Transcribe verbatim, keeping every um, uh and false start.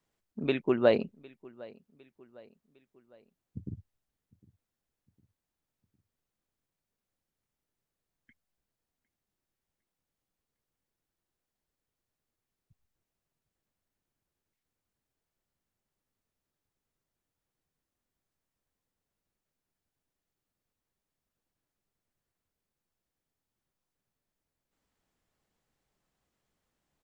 बिल्कुल भाई, बिल्कुल भाई, बिल्कुल भाई, बिल्कुल भाई।